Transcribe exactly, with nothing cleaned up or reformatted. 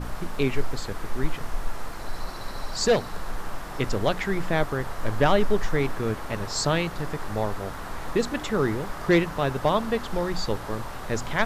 the Asia-Pacific region. Silk. It's a luxury fabric, a valuable trade good, and a scientific marvel. This material, created by the Bombyx mori silkworm, has